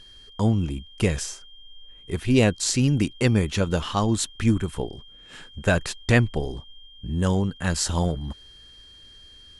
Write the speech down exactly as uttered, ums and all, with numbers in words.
Only guess. If he had seen the image of the house beautiful, that temple known as home.